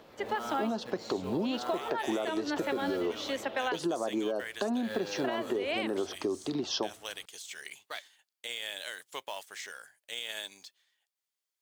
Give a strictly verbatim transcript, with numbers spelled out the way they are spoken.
Un aspecto muy espectacular de este periodo es la variedad tan impresionante de géneros que utilizó.